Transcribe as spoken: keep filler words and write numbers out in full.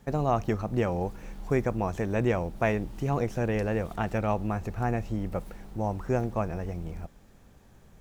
ไม่ต้องรอคิวครับเดี๋ยวคุยกับหมอเสร็จแล้วเดี๋ยวไปที่ห้องเอ็กซเรย์แล้วเดี๋ยวอาจจะรอประมาณสิบห้านาทีแบบวอร์มเครื่องก่อนอะไรอย่างนี้ครับ